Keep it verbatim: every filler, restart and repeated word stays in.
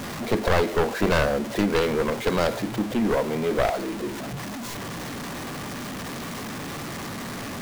che tra i confinanti vengono chiamati tutti gli uomini validi.